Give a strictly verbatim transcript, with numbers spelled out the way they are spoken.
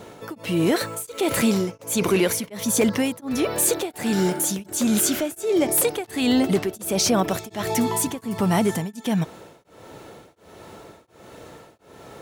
Coupure, Cicatril. Si brûlure superficielle peu étendue, Cicatril. Si utile, si facile, Cicatril. Le petit sachet emporté partout. Cicatril pommade est un médicament.